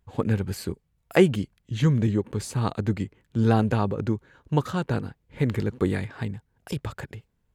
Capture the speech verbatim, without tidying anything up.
ꯍꯣꯠꯅꯔꯕꯁꯨ, ꯑꯩꯒꯤ ꯌꯨꯝꯗ ꯌꯣꯛꯄ ꯁꯥ ꯑꯗꯨꯒꯤ ꯂꯥꯟꯗꯥꯕ ꯑꯗꯨ ꯃꯈꯥ ꯇꯥꯅ ꯍꯦꯟꯒꯠꯂꯛꯄ ꯌꯥꯏ ꯍꯥꯏꯅ ꯑꯩ ꯄꯥꯈꯠꯂꯤ꯫